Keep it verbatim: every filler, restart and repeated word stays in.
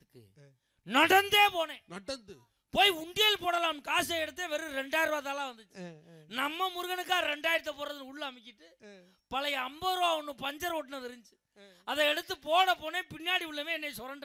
படத்துக்கு நடந்தே போனேன். நடந்து போய் உண்டியல் போடலாம் காசை எடுத்து வெறும் ரெண்டாயிரம் ரூபா தான் வந்துச்சு. நம்ம முருகனுக்கா ரெண்டாயிரத்தை போடுறது உள்ள அமைக்கிட்டு பழைய ஐம்பது ரூபா ஒன்று பஞ்சர் ஓட்டுனது இருந்துச்சு. அதை எடுத்து போட போனேன். பின்னாடி உள்ளவே என்னை சுரண்ட